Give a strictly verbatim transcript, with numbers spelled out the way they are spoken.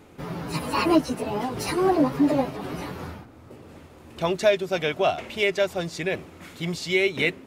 산산해지더래요. 창문이 막 흔들렸다면서. 경찰 조사 결과 피해자 선 씨는 김 씨의 옛